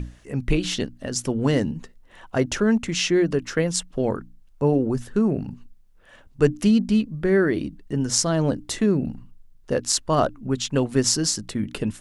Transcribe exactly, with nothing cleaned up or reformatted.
Impatient as the wind, I turned to share the transport, oh, with whom? But thee deep buried in the silent tomb, that spot which no vicissitude can